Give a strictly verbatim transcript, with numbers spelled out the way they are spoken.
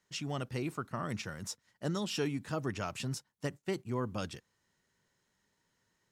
you want to pay for car insurance, and they'll show you coverage options that fit your budget.